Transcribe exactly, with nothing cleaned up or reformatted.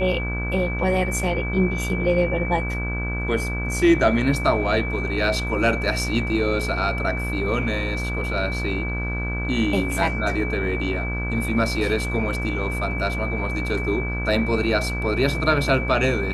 eh, poder ser invisible de verdad. Pues sí, también está guay, podrías colarte a sitios, a atracciones, cosas así, y na- Exacto. nadie te vería. Y encima si eres como estilo fantasma, como has dicho tú, también podrías, podrías atravesar paredes.